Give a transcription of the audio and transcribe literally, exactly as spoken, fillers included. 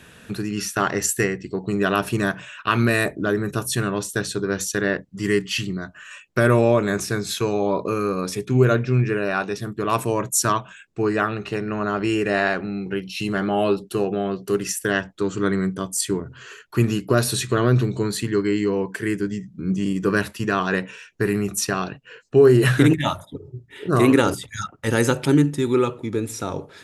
punto di vista estetico, quindi alla fine a me l'alimentazione lo stesso deve essere di regime, però nel senso eh, se tu vuoi raggiungere ad esempio la forza, puoi anche non avere un regime molto molto ristretto sull'alimentazione. Quindi questo è sicuramente un consiglio che io credo di, di doverti dare per iniziare. Poi, Ti ringrazio, ti no, ringrazio, era esattamente quello a cui pensavo.